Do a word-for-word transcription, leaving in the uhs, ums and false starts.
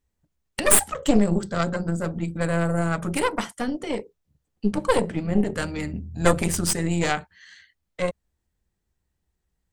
No sé por qué me gustaba tanto esa película, la verdad, porque era bastante, un poco deprimente también lo que sucedía.